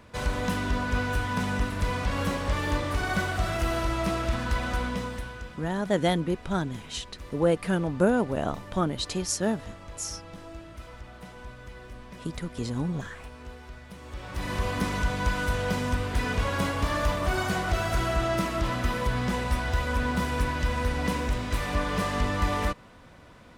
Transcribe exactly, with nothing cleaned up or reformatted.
Rather than be punished the way Colonel Burwell punished his servants, he took his own life.